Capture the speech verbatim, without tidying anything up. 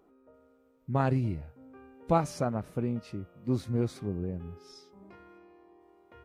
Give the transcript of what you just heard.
Maria, passa na frente dos meus problemas.